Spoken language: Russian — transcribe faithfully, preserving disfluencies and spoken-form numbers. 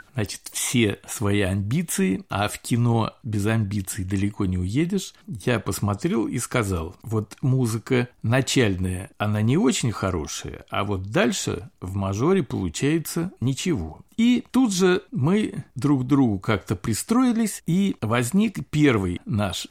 значит, все свои амбиции, а в кино без амбиций далеко не уедешь, я посмотрел и сказал, вот музыка начальная, она не очень хорошая, а вот дальше в мажоре получается ничего. И тут же мы друг к другу как-то пристроились, и возник первый наш